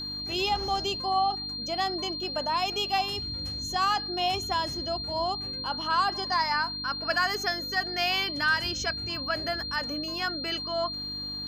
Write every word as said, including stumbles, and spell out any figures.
PM Modi को जन्मदिन की बधाई दी गई, साथ में सांसदों को आभार जताया। आपको बता दें, संसद ने नारी शक्ति वंदन अधिनियम बिल को